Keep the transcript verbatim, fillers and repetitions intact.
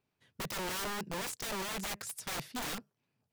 Mit dem Namen Mister null sechs zwei vier